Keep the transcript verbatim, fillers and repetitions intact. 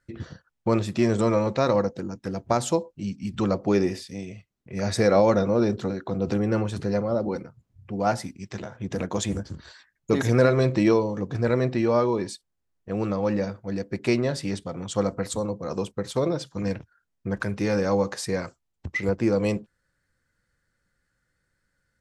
Bueno, si tienes dónde anotar, ahora te la, te la paso y, y tú la puedes eh, eh, hacer ahora, ¿no? Dentro de cuando terminemos esta llamada, bueno, tú vas y, y te la, y te la cocinas. Lo Sí, que sí, generalmente yo, lo que generalmente yo hago es en una olla, olla pequeña, si es para una sola persona o para dos personas, poner una cantidad de agua que sea relativamente